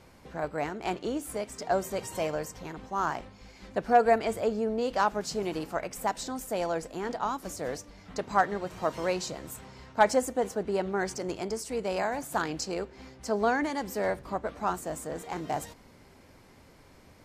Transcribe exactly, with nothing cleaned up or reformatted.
program, and E six to O six sailors can apply. The program is a unique opportunity for exceptional sailors and officers to partner with corporations. Participants would be immersed in the industry they are assigned to to learn and observe corporate processes and best